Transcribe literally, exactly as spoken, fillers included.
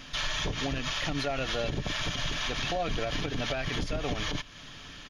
when it comes out of the, the plug that I put in the back of this other one,